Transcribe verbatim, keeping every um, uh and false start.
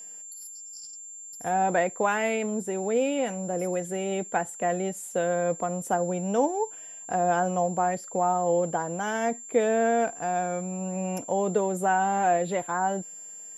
Uh, ben, quai mzewe an dale weze Pascalis uh, Ponsawino, uh, al nombais qua o Danak, um, o doza uh, Gérald.